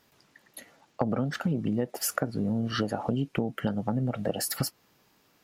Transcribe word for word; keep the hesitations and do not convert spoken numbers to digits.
"Obrączka i bilet wskazują, że zachodzi tu planowane morderstwo